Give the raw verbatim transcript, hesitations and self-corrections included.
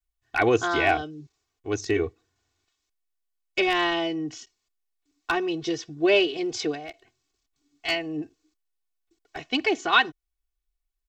I was, um, yeah, I was too. And I mean, just way into it. And I think I saw it